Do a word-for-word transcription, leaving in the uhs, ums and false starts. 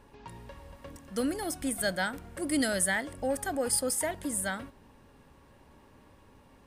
Domino's Pizza'da bugüne özel orta boy sosyal pizza